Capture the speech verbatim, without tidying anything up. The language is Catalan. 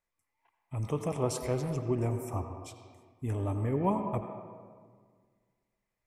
En totes les cases bullen faves, i en la meua ap